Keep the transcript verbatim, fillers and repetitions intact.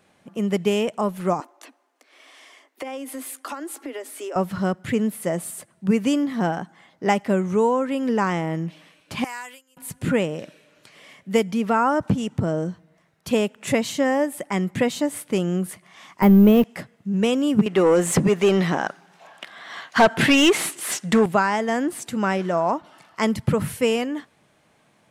in the day of wrath. There is a conspiracy of her princess within her, like a roaring lion tearing its prey. They devour people, take treasures and precious things, and make many widows within her. Her priests do violence to my law and profane